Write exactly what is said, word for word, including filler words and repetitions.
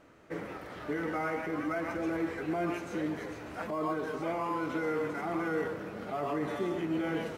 Hereby congratulate the Munchkins on this well-deserved honor of receiving this